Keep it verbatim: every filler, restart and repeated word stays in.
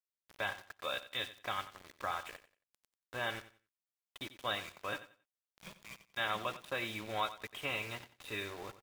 back, but it's gone from the project. Then, keep playing the clip. Now, let's say you want the king to